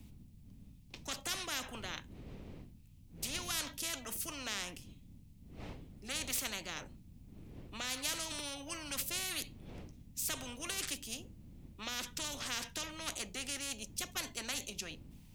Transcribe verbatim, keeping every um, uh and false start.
ko Tambacounda diwan kerɗo funnaange leydi Sénégal ma ñanomo wul no feewi sabu nguleyki ki ma tow ha tolno e degereji capanɗe nayi e joyi